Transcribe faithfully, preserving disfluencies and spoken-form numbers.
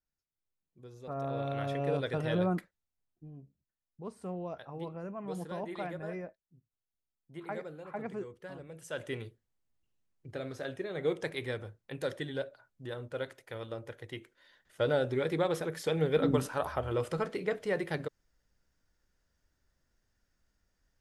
ف... بالظبط، اه انا عشان كده لغيتها فغالبا. لك. مم. بص، هو هو دي غالبا انا بص بقى، دي متوقع ان الاجابه هي دي الاجابه حاجه اللي انا حاجه كنت في جاوبتها اه لما انت سالتني. انت لما سالتني انا جاوبتك اجابه، انت قلت لي لا دي انتاركتيكا ولا انتاركتيكا. فانا دلوقتي بقى بسالك السؤال من غير اكبر صحراء حاره، لو افتكرت اجابتي اديك هتجاوب.